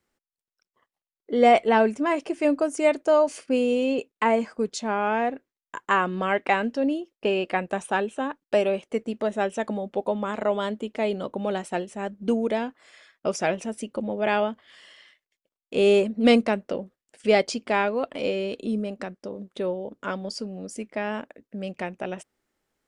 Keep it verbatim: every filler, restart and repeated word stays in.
La, la última vez que fui a un concierto fui a escuchar a Marc Anthony, que canta salsa, pero este tipo de salsa como un poco más romántica y no como la salsa dura o salsa así como brava. Eh, me encantó. Fui a Chicago eh, y me encantó. Yo amo su música, me encanta la